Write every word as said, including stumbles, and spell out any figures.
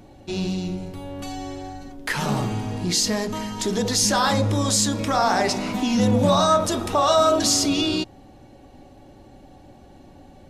Come, he said to the disciples surprised. He then walked upon the sea.